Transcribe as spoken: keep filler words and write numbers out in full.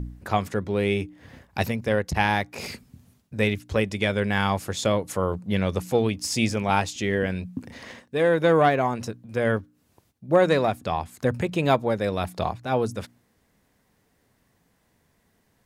comfortably. I think their attack, they've played together now for so for you know the full season last year, and they're they're right on to they're where they left off. They're picking up where they left off. That was the